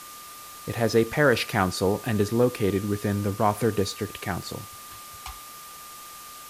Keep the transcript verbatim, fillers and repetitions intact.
It has a parish council and is located within the Rother District Council.